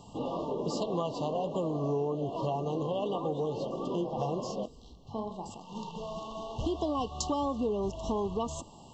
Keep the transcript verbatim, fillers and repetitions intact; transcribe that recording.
Bysedd mae tara gyrwn cranan hwyl na bobl eight pants. Paul Russell. People like twelve-year-old Paul Russell